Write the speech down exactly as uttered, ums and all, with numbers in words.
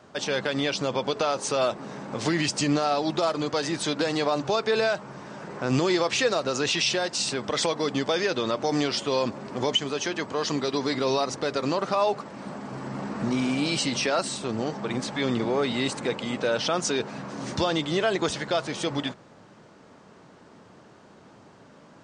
Конечно, попытаться вывести на ударную позицию Дэнни Ван Попеля. Ну и вообще надо защищать прошлогоднюю победу. Напомню, что в общем зачете в прошлом году выиграл Ларс Петер Норхаук. И сейчас, ну, в принципе, у него есть какие-то шансы. В плане генеральной классификации все будет...